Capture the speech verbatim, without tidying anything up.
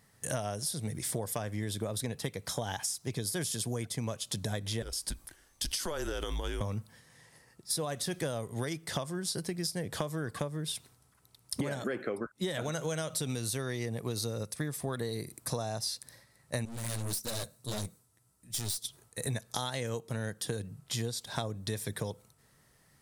uh, this was maybe four or five years ago. I was going to take a class because there's just way too much to digest. To, to try that on my own. So I took uh, Ray Covers, I think his name, Cover or Covers. Yeah, out, Ray Cover. Yeah, yeah. Went, went out to Missouri, and it was a three or four day class. And man, was that like just an eye opener to just how difficult